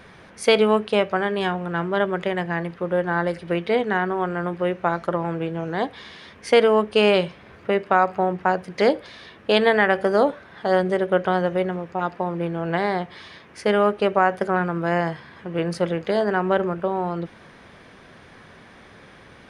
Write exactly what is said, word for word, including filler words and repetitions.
சரி ஓகே அப்போனா நீ அவங்க நம்பரை மட்டும் எனக்கு அனுப்பிவிடு, நாளைக்கு போயிட்டு நானும் அண்ணனும் போய் பார்க்குறோம் அப்படின்னோடனே சரி ஓகே போய் பார்ப்போம், பார்த்துட்டு என்ன நடக்குதோ அது வந்து இருக்கட்டும், அதை போய் நம்ம பார்ப்போம் அப்படின்னோடனே சரி ஓகே பார்த்துக்கலாம் நம்ம அப்படின்னு சொல்லிட்டு அந்த நம்பர் மட்டும் வந்து